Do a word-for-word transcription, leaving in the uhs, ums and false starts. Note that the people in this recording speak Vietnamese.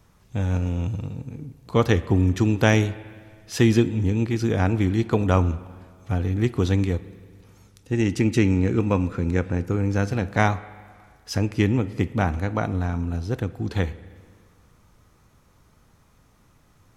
à, có thể cùng chung tay xây dựng những cái dự án vì lợi ích cộng đồng và lợi ích của doanh nghiệp. Thế thì chương trình Ươm mầm khởi nghiệp này tôi đánh giá rất là cao. Sáng kiến và cái kịch bản các bạn làm là rất là cụ thể.